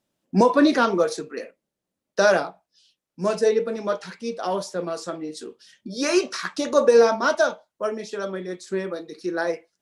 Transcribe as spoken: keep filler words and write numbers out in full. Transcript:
म पनि काम गर्छु प्रेयर, तर म जहिले पनि म थकित अवस्थामा सम्झिन्छु। यही थाकेको बेलामा त परमेश्वरलाई मैले छुएँ भनेदेखिलाई